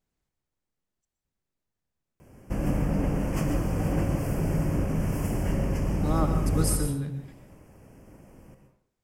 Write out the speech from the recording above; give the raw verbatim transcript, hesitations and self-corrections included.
اه بس ال...